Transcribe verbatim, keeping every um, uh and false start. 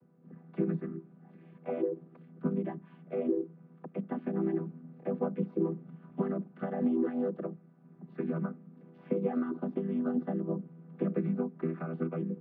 Jameson. Eh, pues mira, eh, está fenómeno, es guapísimo. Bueno, para mí no hay otro. ¿Se llama? Se llama José Luis González. Te ha pedido que dejaras el baile.